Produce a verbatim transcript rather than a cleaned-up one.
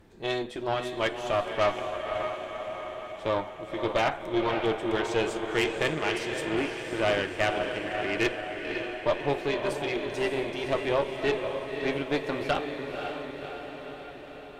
and to launch the Microsoft browser. So if we go back, we want to go to where it says create pin. Mine's just delete because I already have a pin created. But hopefully this video did indeed help you out. If it did, leave it a big thumbs up.